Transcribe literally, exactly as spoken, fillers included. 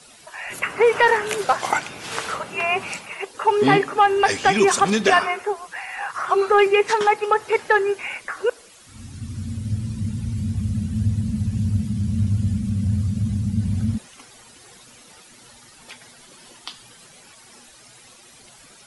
달달한 맛, 거기에 새콤달콤한 음? 맛까지 합치하면서 아무도 예상하지 못했더니 그...